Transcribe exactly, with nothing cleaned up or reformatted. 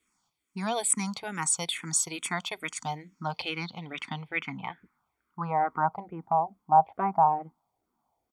You are listening to a message from City Church of Richmond, located in Richmond, Virginia. We are a broken people, loved by God,